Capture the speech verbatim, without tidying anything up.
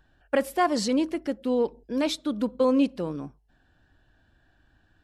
представя жените като нещо допълнително.